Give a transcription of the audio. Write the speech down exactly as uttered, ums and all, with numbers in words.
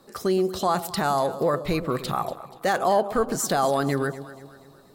clean cloth towel or paper towel. That all-purpose towel on your